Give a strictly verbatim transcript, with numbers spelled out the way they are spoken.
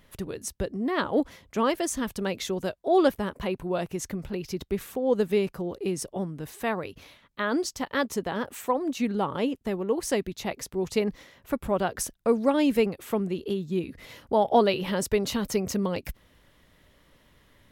afterwards. But now, drivers have to make sure that all of that paperwork is completed before the vehicle is on the ferry. And to add to that, from July, there will also be checks brought in for products arriving from the E U. Well, Ollie has been chatting to Mike.